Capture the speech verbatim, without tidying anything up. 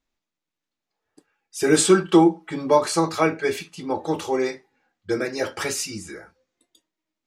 C'est le seul taux qu'une banque centrale peut effectivement contrôler de manière précise.